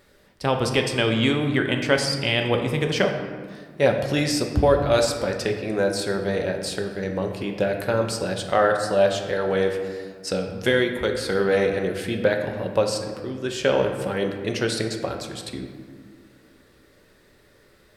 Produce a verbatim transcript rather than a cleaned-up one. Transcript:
to help us get to know you, your interests, and what you think of the show. Yeah, please support us by taking that survey at surveymonkey.com slash r slash airwave. It's a very quick survey, and your feedback will help us improve the show and find interesting sponsors too.